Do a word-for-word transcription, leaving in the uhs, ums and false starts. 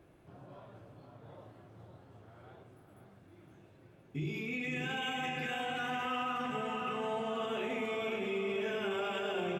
إياك نعبد وإياك